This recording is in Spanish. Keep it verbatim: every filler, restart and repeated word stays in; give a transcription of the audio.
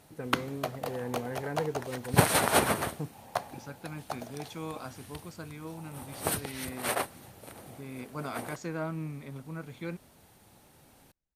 También eh, animales grandes que te pueden comer. Exactamente. De hecho, hace poco salió una noticia de, de... Bueno, acá se dan en alguna región